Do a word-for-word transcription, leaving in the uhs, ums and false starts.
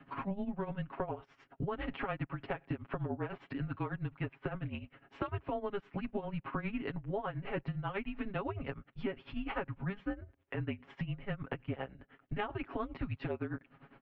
cruel Roman cross. One had tried to protect him from arrest in the Garden of Gethsemane. Some had fallen asleep while he prayed, and one had denied even knowing him. Yet he had risen, and they'd seen him again. Now they clung to each other.